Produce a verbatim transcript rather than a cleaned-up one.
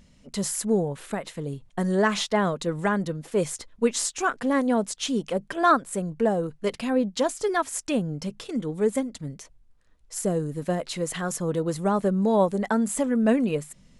To swore fretfully and lashed out a random fist, which struck Lanyard's cheek a glancing blow that carried just enough sting to kindle resentment. So the virtuous householder was rather more than unceremonious